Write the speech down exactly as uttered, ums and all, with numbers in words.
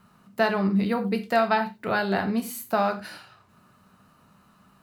om hur jobbigt det har varit och alla misstag.